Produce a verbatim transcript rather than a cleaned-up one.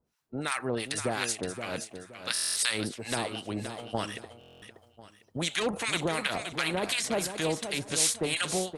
not really a disaster, not really disaster but let's say let's not what we not wanted. We build from the ground up. United has built a sustainable